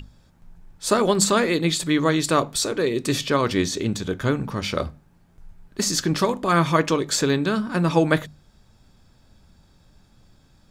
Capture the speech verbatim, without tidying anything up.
So on site it needs to be raised up so that it discharges into the cone crusher. This is controlled by a hydraulic cylinder and the whole mechanism